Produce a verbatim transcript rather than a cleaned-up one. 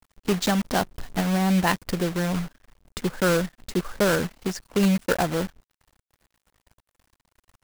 He jumped up and ran back to the room, to her, to her, his queen forever.